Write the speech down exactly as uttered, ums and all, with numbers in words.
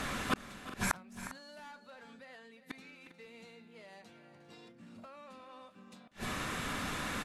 I'm still alive, but I'm barely breathing, yeah. Oh.